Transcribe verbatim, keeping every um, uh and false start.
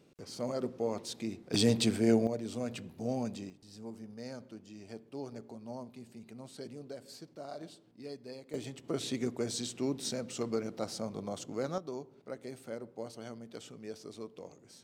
São aeroportos que a gente vê um horizonte bom de desenvolvimento, de retorno econômico, enfim, que não seriam deficitários, e a ideia é que a gente prossiga com esse estudo, sempre sob orientação do nosso governador, para que a Infraero possa realmente assumir essas outorgas.